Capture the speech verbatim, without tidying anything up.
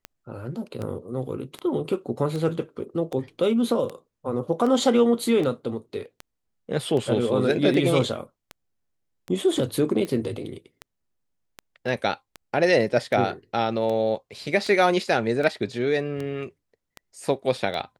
あ、なんだっけな、なんかレッドドーム結構完成されてるっぽい。なんかだいぶさ、あの、他の車両も強いなって思って、いや、そうある、そうそう。あの、輸全体的に、輸送車。輸送車強くね全体的に。なんか、あれだよね、確か、うん。あのー東側にしては珍しくじゅうえん走行車が